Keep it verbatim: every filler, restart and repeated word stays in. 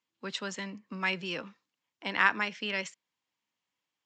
which was in my view. And at my feet, I